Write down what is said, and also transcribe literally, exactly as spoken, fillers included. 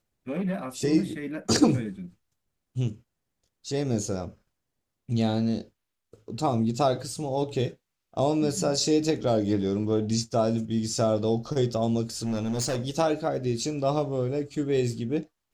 Böyle aslında Şey şeyler söyledin. hı, şey mesela yani tamam, gitar kısmı okey. Ama Hı hı. mesela şeye tekrar geliyorum, böyle dijital bilgisayarda o kayıt alma kısımlarına. Mesela gitar kaydı için daha böyle Cubase gibi